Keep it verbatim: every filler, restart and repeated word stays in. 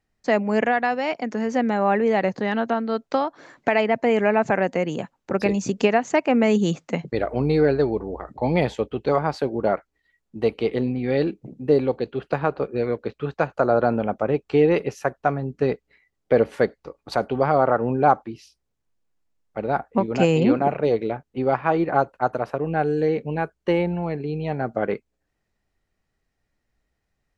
sea, muy rara vez, entonces se me va a olvidar. Estoy anotando todo para ir a pedirlo a la ferretería, porque Sí. ni siquiera sé qué me dijiste. Mira, un nivel de burbuja. Con eso tú te vas a asegurar de que el nivel de lo que tú estás, ato- de lo que tú estás taladrando en la pared quede exactamente perfecto. O sea, tú vas a agarrar un lápiz, ¿verdad? Y Ok, una, y una regla y vas a ir a, a trazar una, le- una tenue línea en la pared.